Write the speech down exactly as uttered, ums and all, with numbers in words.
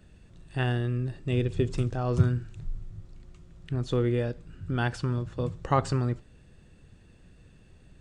and negative fifteen thousand. That's what we get, maximum of approximately